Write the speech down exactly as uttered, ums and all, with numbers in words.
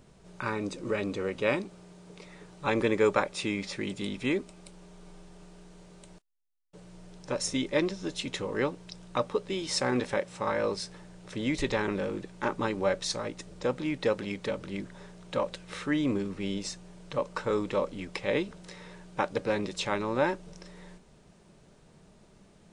and render again. I'm going to go back to three D view. That's the end of the tutorial. I'll put the sound effect files for you to download at my website w w w dot free movies dot co dot u k at the Blender channel there.